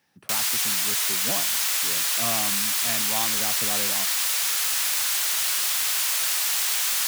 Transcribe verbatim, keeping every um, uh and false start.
practicing with the one. Yeah. Um, and Ron was asked about it on